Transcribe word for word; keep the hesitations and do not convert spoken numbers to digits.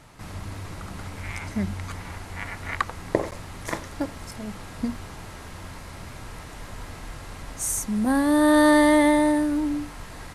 Hmm. Oh, sorry. Hmm. Smile.